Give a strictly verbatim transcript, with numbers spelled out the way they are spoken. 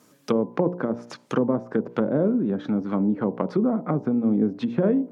To podcast probasket kropka p l. Ja się nazywam Michał Pacuda, a ze mną jest dzisiaj